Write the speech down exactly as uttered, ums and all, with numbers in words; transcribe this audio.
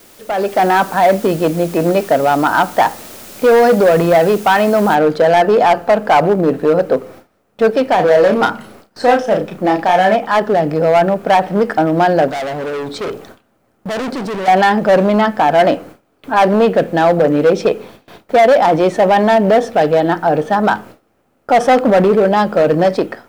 પાલિકાના ફાયર બ્રિગેડની ટીમને કરવામાં આવતા તેઓએ દોડી આવી પાણીનો મારો ચલાવી આગ પર કાબુ મેળવ્યો હતો। જોકે કાર્યાલયમાં શોર્ટ સર્કિટના કારણે આગ લાગી હોવાનું પ્રાથમિક અનુમાન લગાવાઈ રહ્યું છે। ભરૂચ જિલ્લાના ગરમીના કારણે આગની ઘટનાઓ બની રહી છે, ત્યારે આજે સવારના દસ વાગ્યાના અરસામાં કસક વડીલોના ઘર નજીક